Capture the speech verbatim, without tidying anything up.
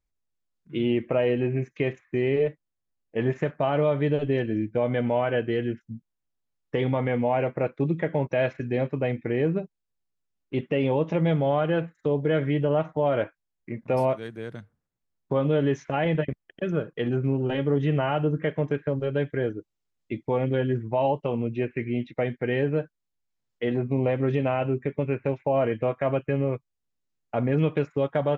E para eles esquecer, eles separam a vida deles. Então a memória deles tem uma memória para tudo que acontece dentro da empresa e tem outra memória sobre a vida lá fora. Nossa, que Então, doideira. quando eles saem da empresa, eles não lembram de nada do que aconteceu dentro da empresa. E quando eles voltam no dia seguinte para a empresa, eles não lembram de nada do que aconteceu fora. Então acaba tendo a mesma pessoa acaba